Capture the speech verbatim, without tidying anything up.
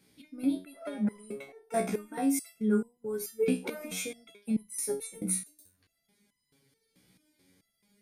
Many people believe that the revised law was very deficient in its substance.